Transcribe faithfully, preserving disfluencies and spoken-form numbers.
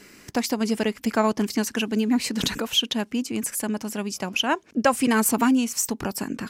ktoś, kto będzie weryfikował ten wniosek, żeby nie miał się do czego przyczepić, więc chcemy to zrobić dobrze. Dofinansowanie jest w stu procentach.